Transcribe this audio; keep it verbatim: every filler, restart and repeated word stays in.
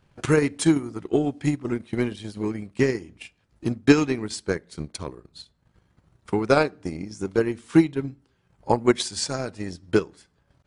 I pray, too, that all people and communities will engage in building respect and tolerance. For without these, the very freedom on which society is built